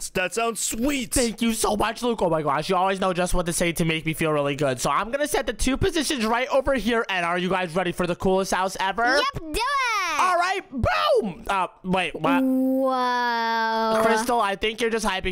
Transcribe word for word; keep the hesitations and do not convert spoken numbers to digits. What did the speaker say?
That sounds sweet. Thank you so much, Luke. Oh my gosh, you always know just what to say to make me feel really good. So I'm gonna set the two positions right over here. And are you guys ready for the coolest house ever? Yep, do it. All right, boom. Uh, wait, what? Whoa. Crystal, I think you're just hyping